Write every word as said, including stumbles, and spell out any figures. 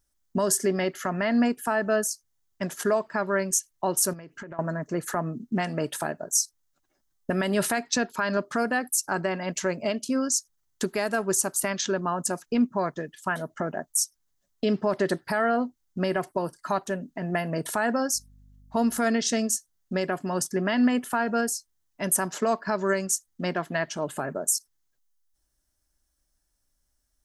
mostly made from man-made fibers, and floor coverings also made predominantly from man-made fibers. The manufactured final products are then entering end use together with substantial amounts of imported final products, imported apparel made of both cotton and man-made fibers, home furnishings made of mostly man-made fibers, and some floor coverings made of natural fibers.